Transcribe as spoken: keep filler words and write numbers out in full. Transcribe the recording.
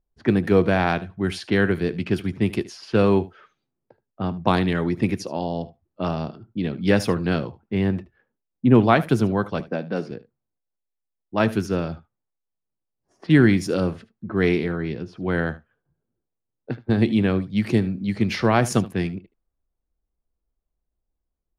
it's going to go bad. We're scared of it because we think it's so uh, binary. We think it's all, uh, you know, yes or no. And, you know, life doesn't work like that, does it? Life is a series of gray areas where, you know, you can you can try something